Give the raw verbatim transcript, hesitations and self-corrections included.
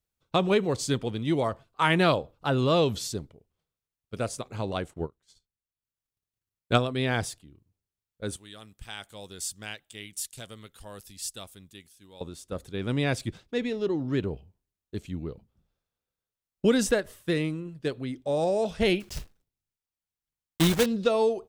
I'm way more simple than you are. I know. I love simple. But that's not how life works. Now, let me ask you, as we unpack all this Matt Gaetz, Kevin McCarthy stuff and dig through all this stuff today, let me ask you, maybe a little riddle, if you will. What is that thing that we all hate, even though